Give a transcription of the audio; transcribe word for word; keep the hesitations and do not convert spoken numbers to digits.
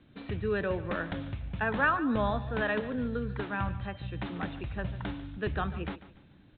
to do it over a round mold so that I wouldn't lose the round texture too much because the gum paste